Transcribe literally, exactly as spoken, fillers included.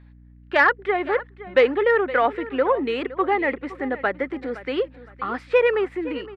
Cab driver Bengaluru traffic లో నేర్పుగా నడిపిస్తున్న పద్ధతి చూస్తే ఆశ్చర్యమేసింది.